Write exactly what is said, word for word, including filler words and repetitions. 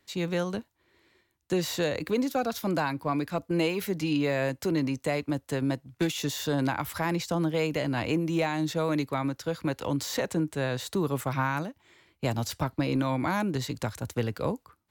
zeer wilde. Dus uh, ik weet niet waar dat vandaan kwam. Ik had neven die uh, toen in die tijd met, uh, met busjes uh, naar Afghanistan reden en naar India en zo. En die kwamen terug met ontzettend uh, stoere verhalen. Ja, dat sprak me enorm aan. Dus ik dacht, dat wil ik ook.